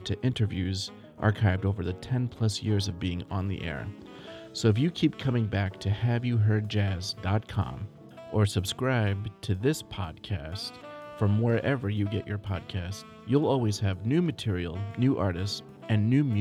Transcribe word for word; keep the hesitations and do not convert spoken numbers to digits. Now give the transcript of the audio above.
to interviews archived over the ten plus years of being on the air. So if you keep coming back to have you heard jazz dot com or subscribe to this podcast from wherever you get your podcast, you'll always have new material, new artists, and new music